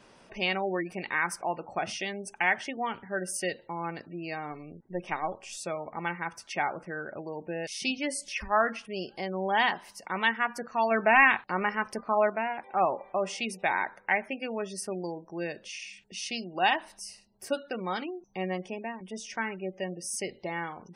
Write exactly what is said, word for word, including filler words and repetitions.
panel where you can ask all the questions. I actually want her to sit on the um the couch, so I'm gonna have to chat with her a little bit. She just charged me and left. I'm gonna have to call her back. I'm gonna have to call her back. Oh, oh, she's back. I think it was just a little glitch. She left, took the money, and then came back. I'm just trying to get them to sit down.